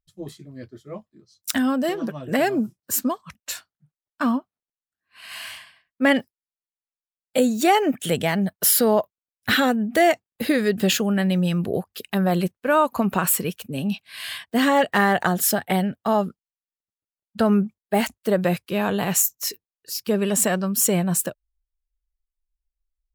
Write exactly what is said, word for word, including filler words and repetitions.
två kilometers radius. Ja, det är, det är smart. Ja. Men egentligen så hade huvudpersonen i min bok en väldigt bra kompassriktning. Det här är alltså en av de bättre böcker jag har läst, skulle jag vilja säga, de senaste